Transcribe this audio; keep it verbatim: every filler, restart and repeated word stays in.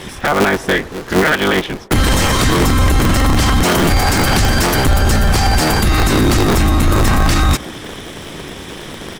Have a nice day. Congratulations.